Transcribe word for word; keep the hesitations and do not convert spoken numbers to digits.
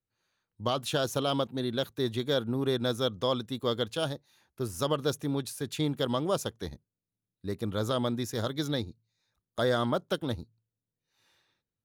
بادشاہ سلامت میری لخت جگر نور نظر دولتی کو اگر چاہیں تو زبردستی مجھ سے چھین کر منگوا سکتے ہیں، لیکن رضامندی سے ہرگز نہیں، قیامت تک نہیں۔